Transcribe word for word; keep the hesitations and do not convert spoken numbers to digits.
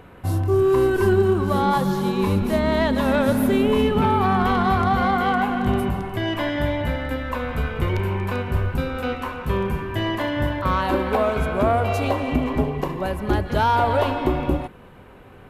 I was virgin, was my darling.